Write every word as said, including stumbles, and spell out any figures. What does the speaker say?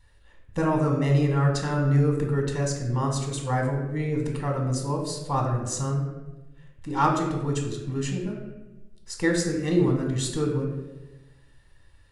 That although many in our town knew of the grotesque and monstrous rivalry of the Karamazovs, father and son, the object of which was Glushenka, scarcely anyone understood what